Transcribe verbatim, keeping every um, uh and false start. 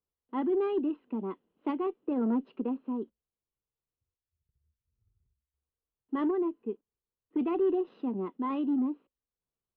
危ないですから下がってお待ちください。まもなく下り列車が参ります。